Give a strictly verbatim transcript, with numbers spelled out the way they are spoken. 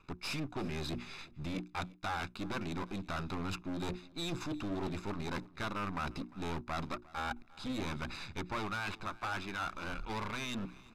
cinque mesi di attacchi. Berlino intanto non esclude in futuro di fornire carri armati Leopard a Kiev. E poi un'altra pagina eh, orrenda